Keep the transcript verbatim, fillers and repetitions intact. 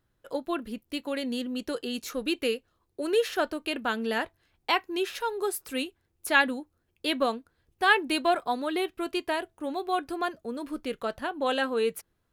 ওপর ভিত্তি করে নির্মিত এই ছবিতে ঊনিশ শতকের বাংলার এক নিঃসঙ্গ স্ত্রী চারু এবং তাঁর দেবর অমলের প্রতি তাঁর ক্রমবর্ধমান অনুভূতির কথা বলা হয়েছে।